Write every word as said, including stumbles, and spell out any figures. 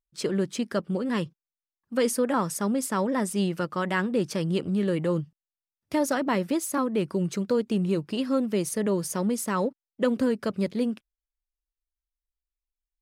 triệu lượt truy cập mỗi ngày. Vậy số đỏ sáu mươi sáu là gì và có đáng để trải nghiệm như lời đồn? Theo dõi bài viết sau để cùng chúng tôi tìm hiểu kỹ hơn về sơ đồ sáu mươi sáu, đồng thời cập nhật link